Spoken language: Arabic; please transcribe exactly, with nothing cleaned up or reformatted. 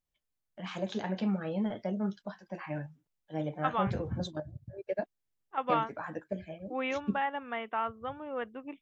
رحلات لاماكن معينه غالبا بتبقى حديقه الحيوان. غالبا عارفه انت طبعا واحنا صغيرين أوي كده كانت طبعا. بتبقى حديقه الحيوان. ويوم بقى لما يتعظموا يودوك